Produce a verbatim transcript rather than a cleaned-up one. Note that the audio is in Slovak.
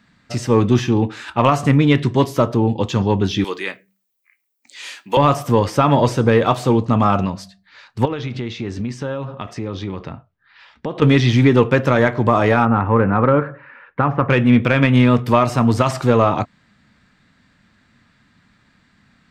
si svoju dušu a vlastne minie tú podstatu, o čom vôbec život je. Bohatstvo samo o sebe je absolútna márnosť. Dôležitejší je zmysel a cieľ života. Potom Ježiš vyviedol Petra, Jakuba a Jána hore na vrch, tam sa pred nimi premenil, tvár sa mu zaskvela